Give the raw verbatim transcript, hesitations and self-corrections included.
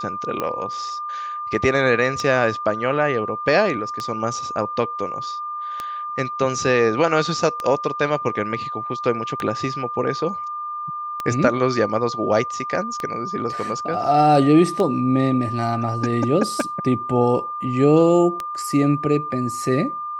entre los que tienen herencia española y europea y los que son más autóctonos. Entonces, bueno, eso es ot- otro tema porque en México justo hay mucho clasismo por eso. Están ¿Mm? los llamados whitexicans, que no sé si los conozcas. Ah, yo he visto memes nada más de ellos. Tipo, yo siempre pensé